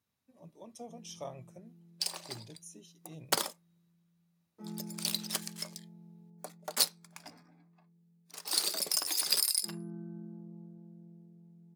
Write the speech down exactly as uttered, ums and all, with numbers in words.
In den und unteren Schranken findet sich in